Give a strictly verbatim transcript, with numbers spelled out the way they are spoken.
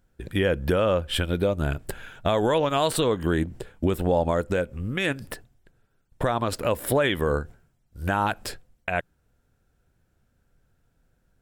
Yeah, duh. Shouldn't have done that. Uh, Rowland also agreed with Walmart that mint promised a flavor, not